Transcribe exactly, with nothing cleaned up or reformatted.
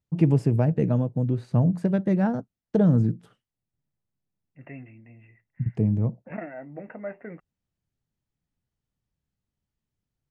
Porque você vai pegar uma condução que você vai pegar trânsito, Entendi, entendi. entendeu? É bom que é mais tranquilo.